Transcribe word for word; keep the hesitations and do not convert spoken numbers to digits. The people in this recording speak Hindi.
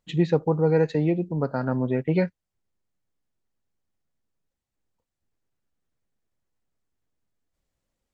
कुछ भी सपोर्ट वगैरह चाहिए तो तुम बताना मुझे, ठीक है।